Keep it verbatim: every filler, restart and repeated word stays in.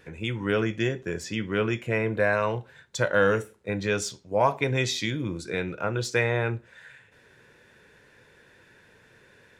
And he really did this. He really came down to earth and just walk in his shoes and understand